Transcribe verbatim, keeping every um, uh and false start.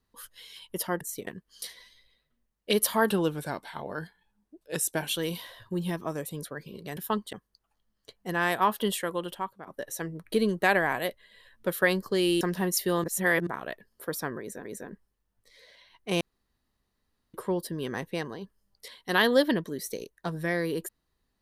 It's hard to stand. It's hard to live without power, especially when you have other things working again to function. And I often struggle to talk about this. I'm getting better at it, but frankly, sometimes feel unnecessary about it for some reason. reason. And it's cruel to me and my family. And I live in a blue state, a very